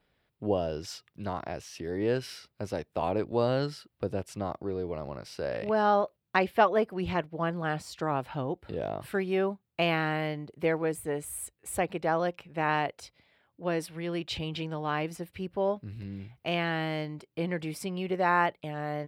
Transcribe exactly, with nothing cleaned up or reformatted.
was not as serious as I thought it was, but that's not really what I want to say. Well, I felt like we had one last straw of hope yeah. for you. And there was this psychedelic that was really changing the lives of people mm-hmm. and introducing you to that. And